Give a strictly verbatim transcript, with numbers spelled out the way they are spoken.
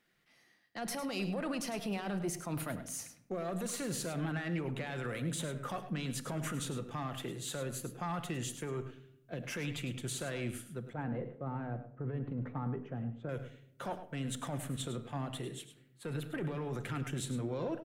Now tell me, what are we taking out of this conference? Well, this is um, an annual gathering, so C O P means Conference of the Parties. So it's the parties to a treaty to save the planet via preventing climate change. So C O P means Conference of the Parties. So there's pretty well all the countries in the world.